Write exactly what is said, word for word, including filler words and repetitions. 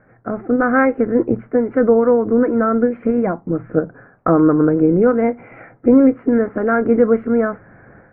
aslında herkesin içten içe doğru olduğuna inandığı şeyi yapması anlamına geliyor ve benim için mesela gece başımı yas